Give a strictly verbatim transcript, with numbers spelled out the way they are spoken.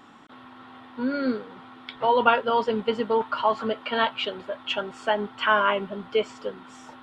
Mm. All about those invisible cosmic connections that transcend time and distance.